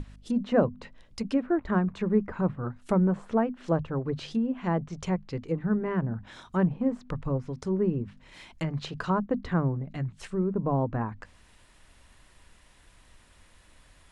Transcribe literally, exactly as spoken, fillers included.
He joked to give her time to recover from the slight flutter which he had detected in her manner on his proposal to leave, and she caught the tone and threw the ball back.